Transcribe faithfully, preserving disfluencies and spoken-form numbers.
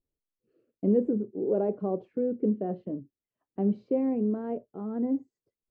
And this is what I call true confession. I'm sharing my honest